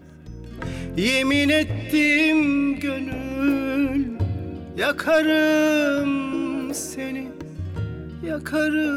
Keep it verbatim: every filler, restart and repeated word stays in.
Yemin ettim gönül, yakarım seni, yakarım.